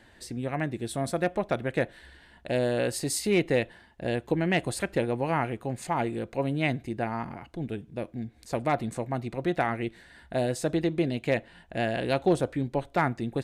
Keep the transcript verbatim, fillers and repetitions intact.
questi miglioramenti che sono stati apportati, perché eh, se siete eh, come me costretti a lavorare con file provenienti da appunto da, mh, salvati in formati proprietari, eh, sapete bene che eh, la cosa più importante in questo